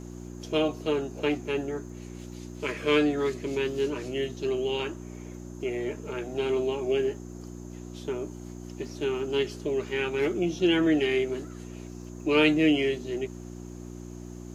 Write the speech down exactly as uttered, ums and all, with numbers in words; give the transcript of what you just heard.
twelve ton pipe bender. I highly recommend it. I've used it a lot, and I've done a lot with it. So it's a nice tool to have. I don't use it every day, but when I do use it,